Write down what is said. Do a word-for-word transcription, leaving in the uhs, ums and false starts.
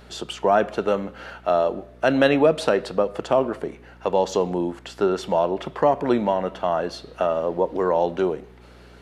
subscribe to them, uh, and many websites about photography have also moved to this model to properly monetize uh, what we're all doing.